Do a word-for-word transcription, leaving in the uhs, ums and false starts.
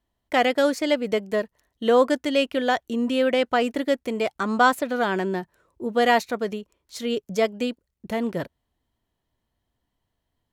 കരകൗശല വിദഗ്ധർ ലോകത്തിലേക്കുള്ള ഇന്ത്യയുടെ പൈതൃകത്തിന്റെ അംബാസഡറാണെന്ന് ഉപരാഷ്ട്രപതി ശ്രീ ജഗ്ദീപ് ധൻഖർ